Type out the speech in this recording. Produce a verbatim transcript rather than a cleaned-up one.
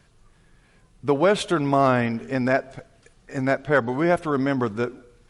The Western mind in that in that parable, we have to remember that